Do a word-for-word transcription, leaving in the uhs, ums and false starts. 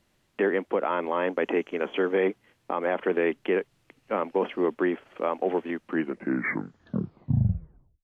their input online by taking a survey um, after they get um, go through a brief um, overview presentation.